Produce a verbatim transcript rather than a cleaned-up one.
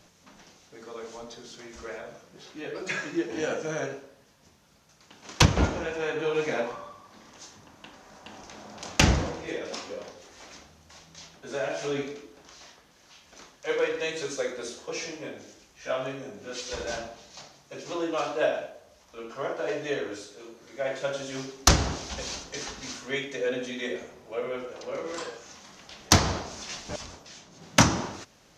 We go like one, two, three, grab. Yeah, yeah, yeah, go ahead. Go ahead, go ahead, do it again. Yeah, let's go. Is that actually, everybody thinks it's like this pushing and shoving and this and that. It's really not that. The correct idea is, if the guy touches you, if, if you create the energy there, wherever, wherever it is.